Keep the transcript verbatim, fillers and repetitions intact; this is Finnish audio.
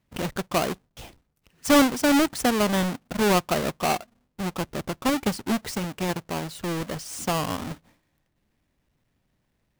ehkä kaikki. Se on, se on yksi sellainen ruoka, joka, joka tuota, kaikessa yksinkertaisuudessaan